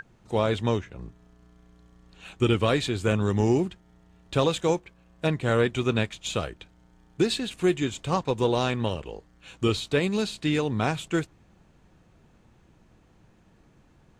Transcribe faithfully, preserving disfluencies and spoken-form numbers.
clockwise motion. The device is then removed, telescoped, and carried to the next site. This is Frigid's top-of-the-line model, the stainless steel Master